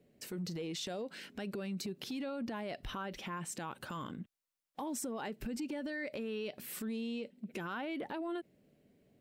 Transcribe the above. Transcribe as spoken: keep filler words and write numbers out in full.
from today's show by going to keto diet podcast dot com. Also, I put together a free guide, I want to